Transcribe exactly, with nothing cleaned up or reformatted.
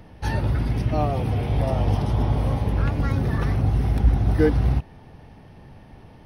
Oh my god. Oh my god. Good.